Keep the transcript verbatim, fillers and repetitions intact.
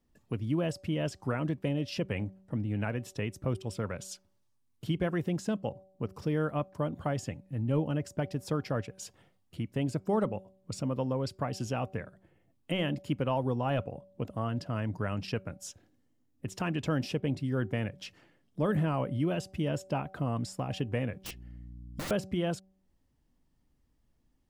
with U S P S Ground Advantage shipping from the United States Postal Service. Keep everything simple with clear upfront pricing and no unexpected surcharges. Keep things affordable with some of the lowest prices out there. And keep it all reliable with on-time ground shipments. It's time to turn shipping to your advantage. Learn how at U S P S dot com slash advantage. U S P S